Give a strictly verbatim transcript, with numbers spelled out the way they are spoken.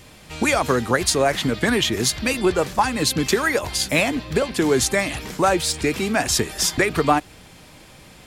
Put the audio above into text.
We offer a great selection of finishes made with the finest materials and built to withstand life's sticky messes. They provide